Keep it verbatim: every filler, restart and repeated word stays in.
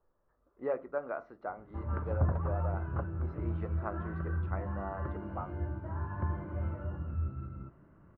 Ya, kita nggak secanggih negara-negara East Asian countries kayak China, Jepang.